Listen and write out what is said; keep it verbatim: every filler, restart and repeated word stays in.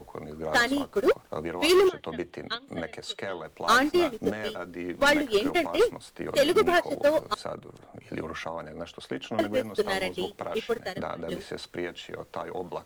కానీ ఇప్పుడు వీళ్ళు biti neke skele plasma ne radi neke opasnosti od njihovog sad ili urušavanja ili nešto slično, nego jednostavno zbog prašine, da, da bi se spriječio taj oblak